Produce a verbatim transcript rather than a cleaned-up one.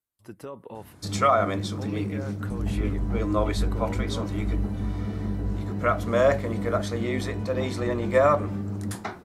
The dub of to try. I mean, it's something you can, you're a real novice at pottery. It's something you could you could perhaps make, and you could actually use it dead easily in your garden.